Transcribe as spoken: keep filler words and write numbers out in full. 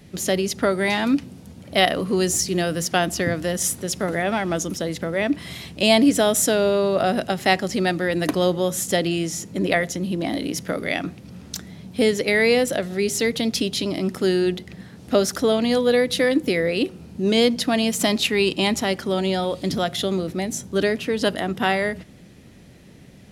Studies program, uh, who is, you know, the sponsor of this this program, our Muslim Studies program, and he's also a, a faculty member in the Global Studies in the Arts and Humanities program. His areas of research and teaching include post-colonial literature and theory, mid-twentieth century anti-colonial intellectual movements, literatures of empire,